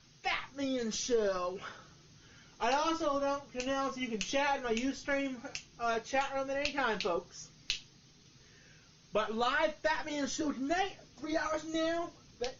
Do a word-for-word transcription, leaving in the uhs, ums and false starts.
Fat Man Show. I also don't announce you can chat in my Ustream uh, chat room at any time, folks. But live Fat Man Show tonight, three hours now. But